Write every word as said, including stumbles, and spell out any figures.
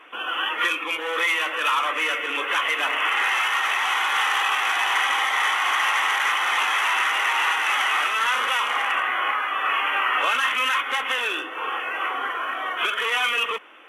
في الجمهورية العربية المتحدة. النهارده ونحن نحتفل بقيام الجمهورية